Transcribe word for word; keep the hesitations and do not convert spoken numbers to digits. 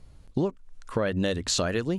"Look," cried Ned excitedly.